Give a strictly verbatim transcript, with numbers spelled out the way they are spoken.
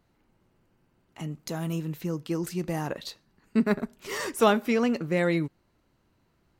and don't even feel guilty about it. So I'm feeling very